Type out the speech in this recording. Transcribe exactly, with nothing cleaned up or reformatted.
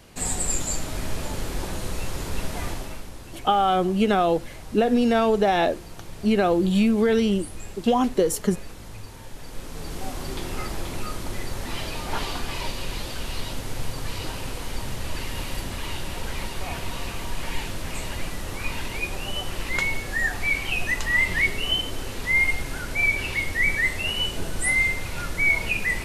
Um, you know, let me know that, you know, you really want this, because